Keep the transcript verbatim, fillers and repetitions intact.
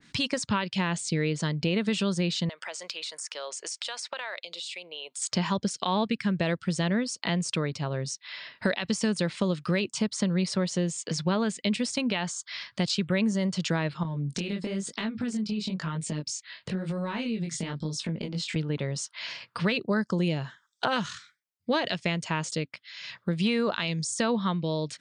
Pika's podcast series on data visualization and presentation skills is just what our industry needs to help us all become better presenters and storytellers. Her episodes are full of great tips and resources, as well as interesting guests that she brings in to drive home data viz and presentation concepts through a variety of examples from industry leaders. Great work, Leah. Ugh. What a fantastic review. I am so humbled